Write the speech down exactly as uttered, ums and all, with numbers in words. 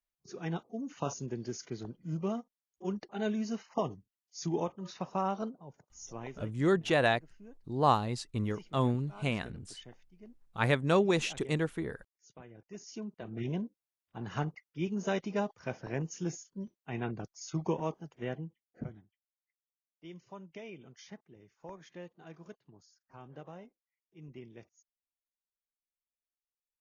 zu einer umfassenden Diskussion über und Analyse von Zuordnungsverfahren auf zwei Seiten of your JEDEC lies in your own hands. I have no wish to interfere. Zweier disjunkter Mengen anhand gegenseitiger Präferenzlisten einander zugeordnet werden können. Dem von Gale und Shapley vorgestellten Algorithmus kam dabei in den letzten